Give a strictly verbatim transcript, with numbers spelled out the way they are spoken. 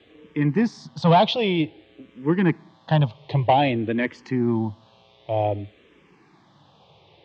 In this, so actually, we're going to kind of combine the next two um,